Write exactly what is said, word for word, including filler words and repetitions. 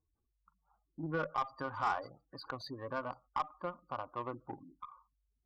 Ever After High es considerada apta para todo el público.